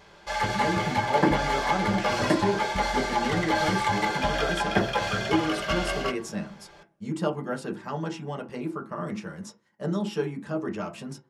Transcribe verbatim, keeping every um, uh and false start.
Then you can program your auto machines too. With the Name Your Price tool from Progressive. It works just the way it sounds. You tell Progressive how much you want to pay for car insurance, and they'll show you coverage options